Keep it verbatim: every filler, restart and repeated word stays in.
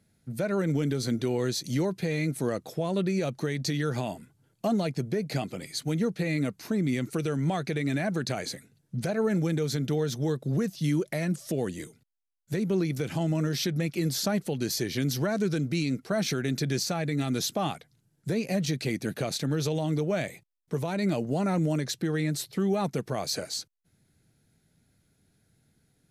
Veteran Windows and Doors, you're paying for a quality upgrade to your home. Unlike the big companies, when you're paying a premium for their marketing and advertising, Veteran Windows and Doors work with you and for you. They believe that homeowners should make insightful decisions rather than being pressured into deciding on the spot. They educate their customers along the way, providing a one-on-one experience throughout the process.